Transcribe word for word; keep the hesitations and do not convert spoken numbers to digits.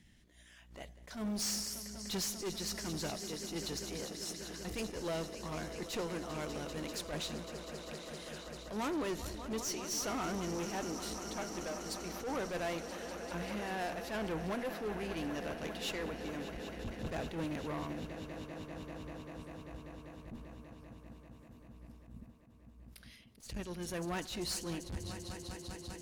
that comes, just it just comes up, it, it just is. I think that love are, or children are love and expression. Along with Mitzi's song, and we hadn't talked about this before, but I, I, ha- I found a wonderful reading that I'd like to share with you about doing it wrong. It's titled, As I Watch You Sleep.